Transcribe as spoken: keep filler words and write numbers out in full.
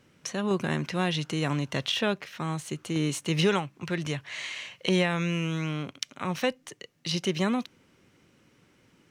cerveau quand même, tu vois, j'étais en état de choc, enfin, c'était, c'était violent, on peut le dire. Et euh, en fait, j'étais bien entourée.